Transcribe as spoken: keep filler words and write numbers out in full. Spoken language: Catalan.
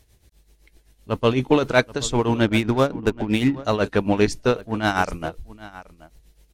La pel·lícula tracta sobre una vídua de conill a la que molesta una arna.